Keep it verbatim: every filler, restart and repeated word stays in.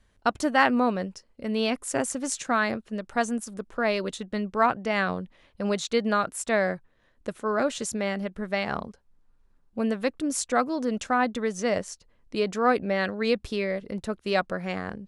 Up to that moment, in the excess of his triumph in the presence of the prey which had been brought down and which did not stir, the ferocious man had prevailed. When the victim struggled and tried to resist, the adroit man reappeared and took the upper hand.